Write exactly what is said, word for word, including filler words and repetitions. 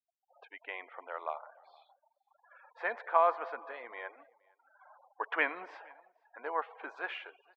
to be gained from their lives. Saints Cosmas and Damian were twins, and they were physicians.